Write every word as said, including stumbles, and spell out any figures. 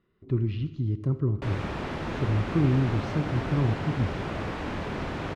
Mythologie qui est implantée sur la commune de Saint-Quentin en Toulouse.